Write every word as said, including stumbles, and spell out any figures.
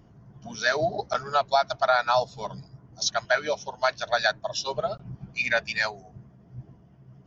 Poseu-ho en una plata per a anar al forn, escampeu-hi el formatge ratllat per sobre i gratineu-ho.